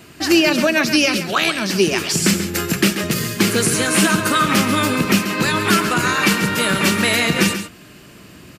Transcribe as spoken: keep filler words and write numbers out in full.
Buenos días, buenos días, buenos días.